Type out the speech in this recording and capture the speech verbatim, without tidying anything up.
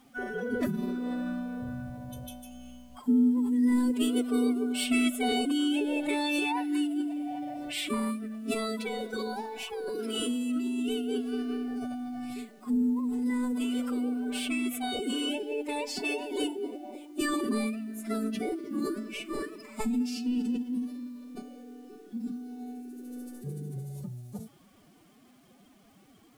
古老的故事在你的眼里闪耀着多少秘密，古老的故事在你的心里又埋藏着多少叹息。